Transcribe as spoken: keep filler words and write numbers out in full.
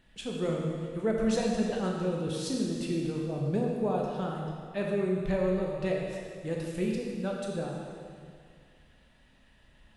To Rome, he represented under the similitude of a milk-white hind, ever in peril of death, yet fated not to die.